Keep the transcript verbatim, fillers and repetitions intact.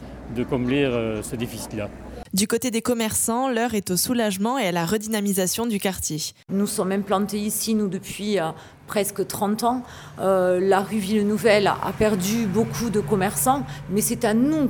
de combler euh, ce déficit-là. Du côté des commerçants, l'heure est au soulagement et à la redynamisation du quartier. Nous sommes implantés ici, nous, depuis euh, presque trente ans. Euh, la rue Ville-Nouvelle a perdu beaucoup de commerçants, mais c'est à nous